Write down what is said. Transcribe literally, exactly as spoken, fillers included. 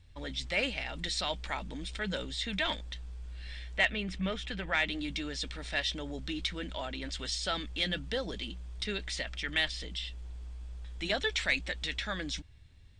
knowledge they have to solve problems for those who don't. That means most of the writing you do as a professional will be to an audience with some inability to accept your message. The other trait that determines